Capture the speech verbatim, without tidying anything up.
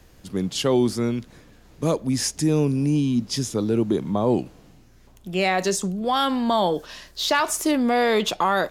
has been chosen, but we still need just a little bit more. Yeah, just one more. Shouts to Merge Art